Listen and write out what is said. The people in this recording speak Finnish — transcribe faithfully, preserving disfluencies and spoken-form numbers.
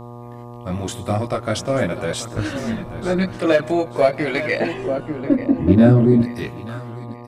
Mä muistutan Hotakaista aina tästä. No nyt tulee puukkoa kylkeen. Minä olin Eka.